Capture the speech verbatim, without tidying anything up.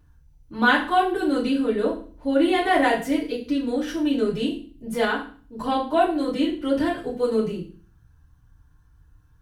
মার্কণ্ড নদী হল হরিয়ানা রাজ্যের একটি মৌসুমী নদী, যা ঘগ্গর নদীর প্রধান উপনদী।